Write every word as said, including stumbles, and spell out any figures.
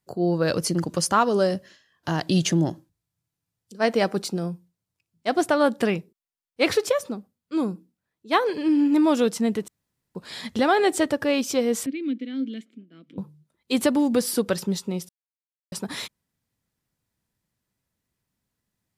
яку ви оцінку поставили і чому? Давайте я почну. Я поставила три. Якщо чесно, ну, я не можу оцінити цю. Для мене це такий сирий матеріал для стендапу. І це був би супер смішний, чесно.